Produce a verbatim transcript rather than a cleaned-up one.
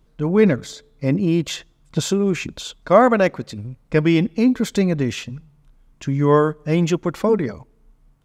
the winners in each of the solutions. Carbon equity can be an interesting addition to your angel portfolio.